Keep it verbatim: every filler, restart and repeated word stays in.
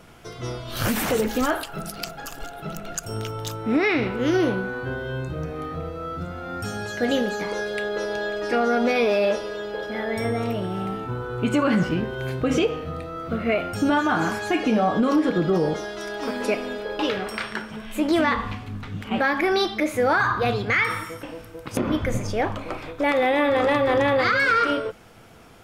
いただきます。うんうん。栗みたい。ストロベリー。ストロベリー。いちご味？美味しい？美味しい。まあまあ、さっきの脳みそとどう？こっち。いいよ。次は、はい、バグミックスをやります。ミックスしよう。ララララララララ。